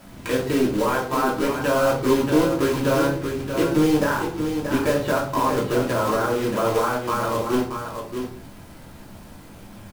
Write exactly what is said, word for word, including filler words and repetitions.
Getting Wi-Fi printer, Bluetooth printer. It means that you can shut all the printer around you by Wi-Fi or Bluetooth.